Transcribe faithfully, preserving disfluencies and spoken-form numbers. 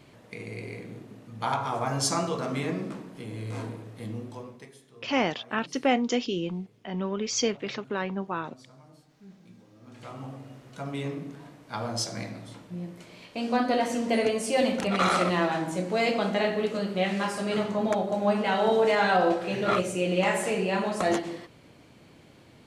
va avanzando también en un contexto. Cer ar dy ben dy hun yn ôl I sefyll o flaen y wal. También avanza menos. Bien. En cuanto a las intervenciones que mencionaban, ¿se puede contar al público en general más o menos cómo, cómo es la obra o qué es lo que se le hace, digamos, al,